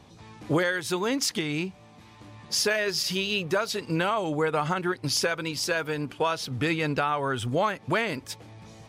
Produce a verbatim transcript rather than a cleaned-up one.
where Zelensky says he doesn't know where the one hundred seventy-seven plus billion dollars went